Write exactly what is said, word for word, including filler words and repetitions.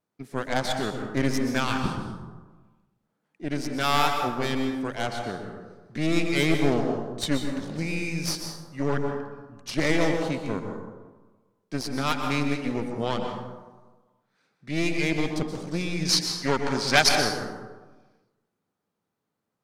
And for Esther, it is not. It is not a win for Esther. Being able to please your jailkeeper does not mean that you have won. Being able to please your possessor